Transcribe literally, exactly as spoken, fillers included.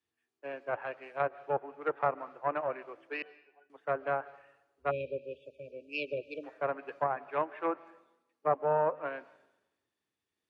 در حقیقت با حضور فرماندهان عالی رتبه مسلح و با سخنرانی وزیر محترم دفاع انجام شد و با